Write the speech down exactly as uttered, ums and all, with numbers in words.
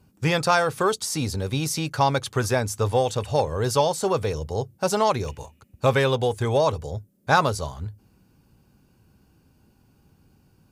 The entire first season of E C Comics Presents The Vault of Horror is also available as an audiobook. Available through Audible, Amazon,